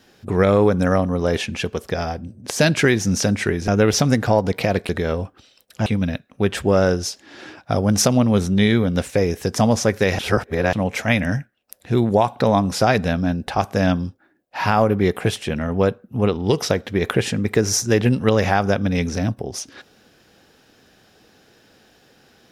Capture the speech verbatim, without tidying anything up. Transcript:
grow in their own relationship with God. Centuries and centuries. Uh, there was something called the catechumenate, which was uh, when someone was new in the faith, it's almost like they had a personal trainer who walked alongside them and taught them how to be a Christian, or what, what it looks like to be a Christian, because they didn't really have that many examples.